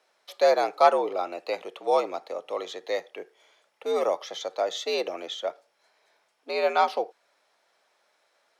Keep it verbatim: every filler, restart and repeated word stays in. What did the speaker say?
Jos teidän kaduillanne tehdyt voimateot olisi tehty Tyyroksessa tai Sidonissa, niiden asukkaat